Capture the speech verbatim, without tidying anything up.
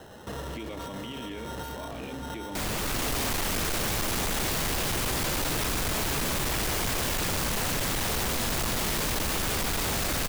ihrer Familie, vor allem ihrer